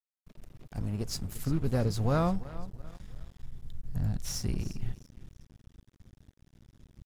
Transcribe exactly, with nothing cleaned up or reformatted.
I'm going to get some food with that as well. Uh, let's see.